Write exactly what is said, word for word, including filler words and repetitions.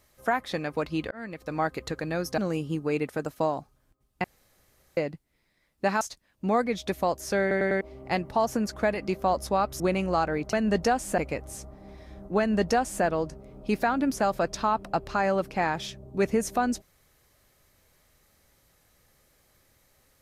fraction of what he'd earn if the market took a nosedive. Finally, he waited for the fall. And the house mortgage default surged, and Paulson's credit default swaps winning lottery. When the dust tickets, when the dust settled, he found himself atop a pile of cash with his funds